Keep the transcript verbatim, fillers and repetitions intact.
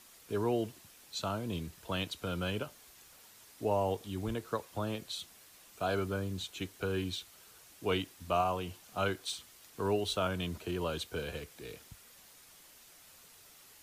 They're all sown in plants per metre, while your winter crop plants, faba beans, chickpeas, wheat, barley, oats, are all sown in kilos per hectare.